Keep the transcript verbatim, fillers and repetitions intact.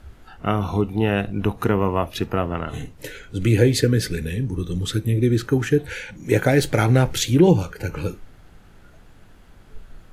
hodně dokrvava připravené. Zbíhají se mi sliny, budu to muset někdy vyzkoušet. Jaká je správná příloha k takhle